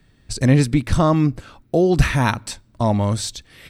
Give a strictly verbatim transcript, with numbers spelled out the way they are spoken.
And it has become old hat almost